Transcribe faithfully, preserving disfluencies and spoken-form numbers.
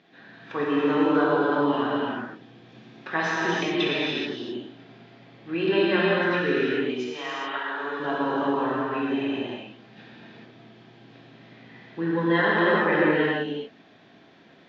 For the low-level alarm, press the Enter key. Relay number three is now a low-level alarm relay. We will now program the